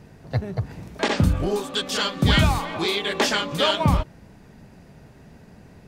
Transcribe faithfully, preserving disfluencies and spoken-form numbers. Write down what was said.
Who's the champion? We the champion.